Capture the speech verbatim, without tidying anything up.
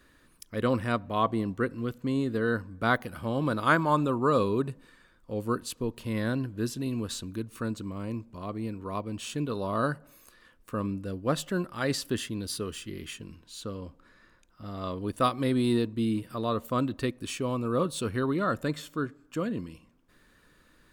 I don't have Bobby and Britton with me. They're back at home, and I'm on the road over at Spokane, visiting with some good friends of mine, Bobby and Robin Schindler from the Western Ice Fishing Association. So uh, we thought maybe it'd be a lot of fun to take the show on the road, so here we are. Thanks for joining me.